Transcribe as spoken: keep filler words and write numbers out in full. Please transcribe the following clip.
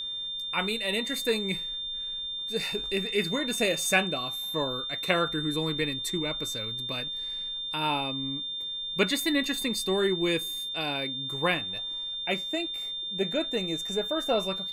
I mean, an interesting... It's weird to say a send-off for a character who's only been in two episodes, but um, but just an interesting story with uh, Gren. I think the good thing is, because at first I was like, okay,